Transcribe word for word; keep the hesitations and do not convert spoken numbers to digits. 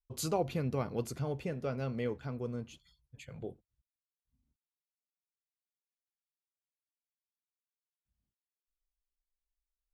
我知道片段，我只看过片段，但没有看过那全部。